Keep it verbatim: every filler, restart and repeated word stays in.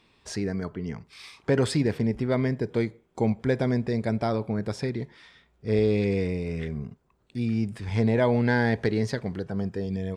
sí, de mi opinión. Pero sí, definitivamente estoy completamente encantado con esta serie. Eh, y genera una experiencia completamente ine-